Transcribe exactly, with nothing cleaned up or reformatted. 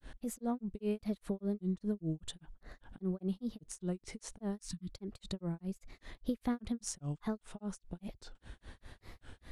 His long beard had fallen into the water, and when he had slaked his thirst and attempted to rise, he found himself held fast by it.